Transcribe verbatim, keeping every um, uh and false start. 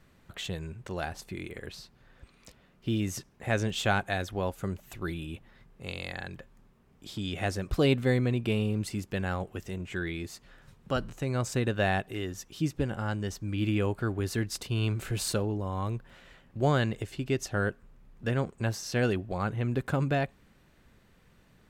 the last few years. He's hasn't shot as well from three, and he hasn't played very many games. He's been out with injuries. But the thing I'll say to that is he's been on this mediocre Wizards team for so long. One, if he gets hurt, they don't necessarily want him to come back.